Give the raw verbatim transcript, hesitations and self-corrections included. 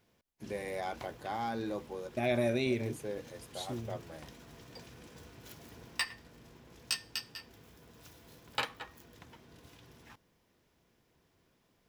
de atacarlo, poder de agredir. Ese, exactamente. Sí.